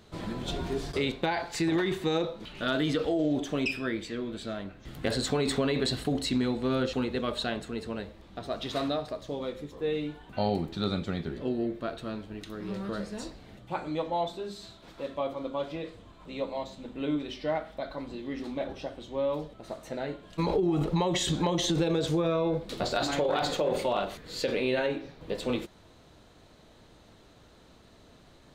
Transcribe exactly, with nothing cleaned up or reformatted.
He's back to the refurb. Uh, these are all twenty-three, so they're all the same. Yeah, it's a twenty twenty, but it's a forty mil version. They're both saying twenty twenty. That's like just under, it's like twelve eight fifty. Oh, twenty twenty-three. All back twenty twenty-three, yeah, correct. Platinum Yachtmasters, they're both on the budget. The Yachtmaster in the blue with the strap, that comes with the original metal strap as well. That's like ten eight. All the, most most of them as well. That's that's twelve that's twelve five. seventeen eight. They're twenty.